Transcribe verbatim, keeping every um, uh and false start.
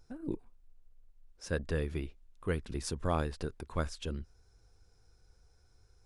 "Oh," said Davy, greatly surprised at the question.